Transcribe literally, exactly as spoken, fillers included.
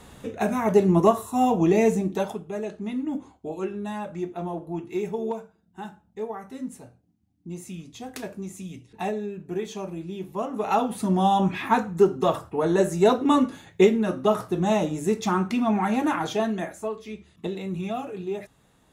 يبقى بعد المضخة ولازم تاخد بالك منه، وقلنا بيبقى موجود ايه هو؟ ها اوعى تنسى، نسيت شكلك نسيت، البريشر ريليف فالف او صمام حد الضغط، والذي يضمن ان الضغط ما يزيدش عن قيمة معينة عشان ما يحصلش الانهيار اللي يحصل